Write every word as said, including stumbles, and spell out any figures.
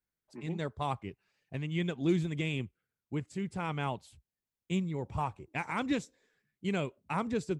mm-hmm. in their pocket, and then you end up losing the game with two timeouts in your pocket. I, I'm just, you know, I'm just a,